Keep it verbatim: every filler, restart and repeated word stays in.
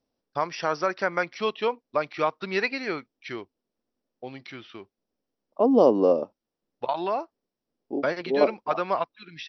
Tam şarjlarken ben Q atıyorum. Lan Q attığım yere geliyor Q. Onun Q'su. Allah Allah. Vallahi. Oh, ben gidiyorum adamı atlıyorum